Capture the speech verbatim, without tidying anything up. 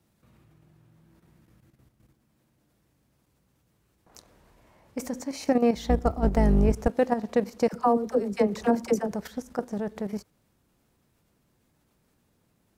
Jest to coś silniejszego ode mnie. Jest to wyraz rzeczywiście hołdu i wdzięczności za to wszystko, co rzeczywiście